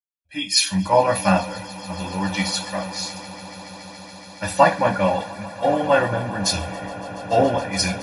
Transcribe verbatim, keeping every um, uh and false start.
Peace from God our Father and the Lord Jesus Christ. I thank my God in all my remembrance of you, always in